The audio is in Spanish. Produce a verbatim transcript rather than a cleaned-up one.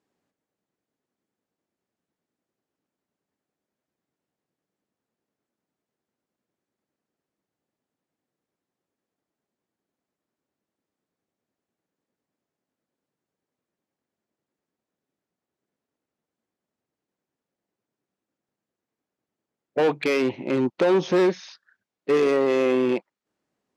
Okey, entonces, eh